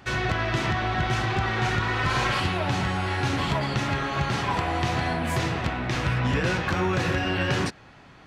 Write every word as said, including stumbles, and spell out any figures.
Yeah, go ahead.